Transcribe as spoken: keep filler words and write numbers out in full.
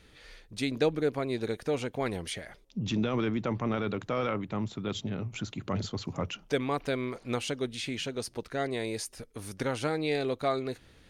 Dzień dobry, panie dyrektorze, kłaniam się. Dzień dobry, witam pana redaktora, witam serdecznie wszystkich państwa słuchaczy. Tematem naszego dzisiejszego spotkania jest wdrażanie lokalnych